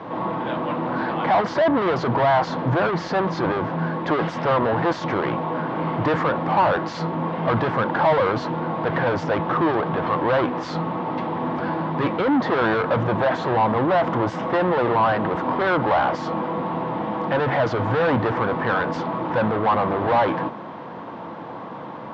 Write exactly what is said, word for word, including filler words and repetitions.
Chalcedony is a glass very sensitive to its thermal history. Different parts are different colors because they cool at different rates. The interior of the vessel on the left was thinly lined with clear glass, and it has a very different appearance than the one on the right.